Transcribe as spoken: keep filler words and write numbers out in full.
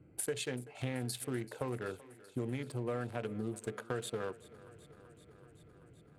efficient hands-free coder, you'll need to learn how to move the cursor